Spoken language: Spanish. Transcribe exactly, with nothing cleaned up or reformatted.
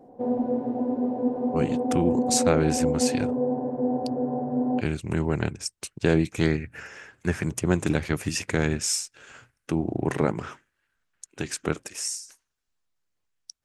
Oye, tú sabes demasiado. Eres muy buena en esto. Ya vi que definitivamente la geofísica es tu rama de expertise.